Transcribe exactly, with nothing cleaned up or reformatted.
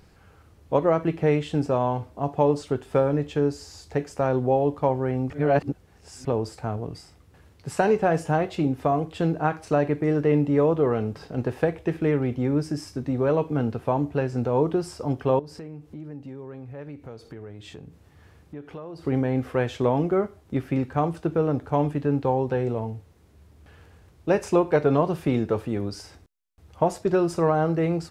Other applications are upholstered furnitures, textile wall covering, clothes towels. The sanitized hygiene function acts like a built-in deodorant and effectively reduces the development of unpleasant odors on clothing even during heavy perspiration. Your clothes remain fresh longer, you feel comfortable and confident all day long. Let's look at another field of use. Hospital surroundings